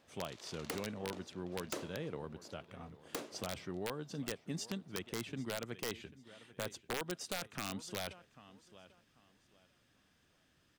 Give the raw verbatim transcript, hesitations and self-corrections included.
flights. So join Orbitz Rewards today at orbitz.com slash rewards and get instant vacation gratification. That's orbitz.com slash